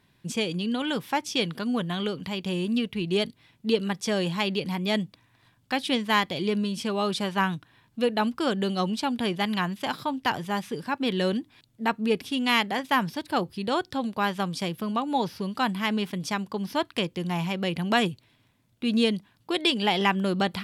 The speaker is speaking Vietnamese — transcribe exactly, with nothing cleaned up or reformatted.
trệ những nỗ lực phát triển các nguồn năng lượng thay thế như thủy điện, điện mặt trời hay điện hạt nhân. Các chuyên gia tại Liên minh châu Âu cho rằng việc đóng cửa đường ống trong thời gian ngắn sẽ không tạo ra sự khác biệt lớn, đặc biệt khi Nga đã giảm xuất khẩu khí đốt thông qua dòng chảy phương Bắc một xuống còn hai mươi phần trăm công suất kể từ ngày hai mươi bảy tháng bảy. Tuy nhiên, quyết định lại làm nổi bật